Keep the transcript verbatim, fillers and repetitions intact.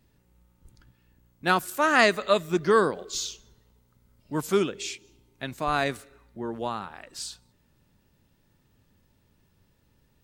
Now, five of the girls were foolish, and five were wise.